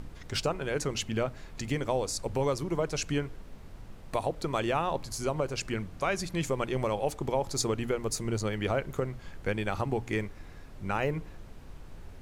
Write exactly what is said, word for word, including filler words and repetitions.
gestandenen älteren Spieler, die gehen raus. Ob Borgasude weiterspielen, behaupte mal ja. Ob die zusammen weiterspielen, weiß ich nicht, weil man irgendwann auch aufgebraucht ist, aber die werden wir zumindest noch irgendwie halten können. Werden die nach Hamburg gehen? Nein.